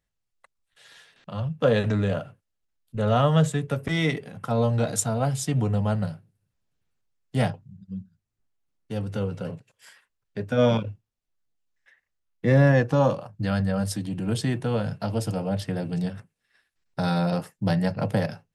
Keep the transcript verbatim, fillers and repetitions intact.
Apa ya dulu ya? Udah lama sih, tapi kalau nggak salah sih Buna Mana. Ya, ya betul betul. Itu ya itu zaman-zaman Suju dulu sih itu aku suka banget sih lagunya. Eh, banyak apa ya?